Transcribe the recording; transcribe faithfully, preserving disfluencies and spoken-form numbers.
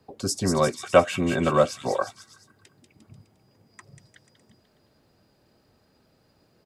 to stimulate production in the reservoir.